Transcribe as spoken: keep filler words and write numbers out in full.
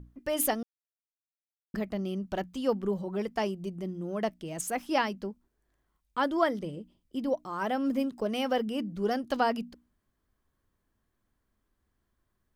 ಕಳಪೆ ಸಂಘಟನೆನ್ ಪ್ರತಿಯೊಬ್ರೂ ಹೊಗಳ್ತಾ ಇದ್ದಿದ್ದನ್ ನೋಡಕ್ಕೆ ಅಸಹ್ಯ ಆಯ್ತು. ಅದೂ ಅಲ್ದೇ ಇದು ಆರಂಭದಿಂದ್ ಕೊನೆವರ್ಗೆ ದುರಂತವಾಗಿತ್ತು.